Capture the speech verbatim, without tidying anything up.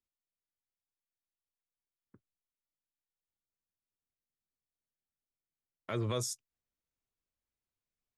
Also was,